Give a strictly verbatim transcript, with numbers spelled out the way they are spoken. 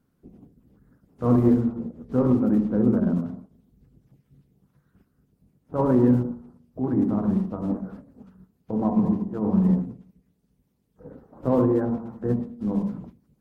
Se oli tölleristä ylemmä. Se oli kuritarvittanut oma positsiooni. Se oli petnut